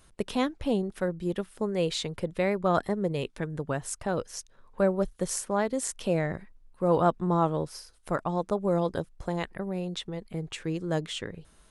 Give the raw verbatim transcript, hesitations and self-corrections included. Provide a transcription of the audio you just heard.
The campaign for a beautiful nation could very well emanate from the West Coast, where with the slightest care grow up models for all the world of plant arrangement and tree luxury.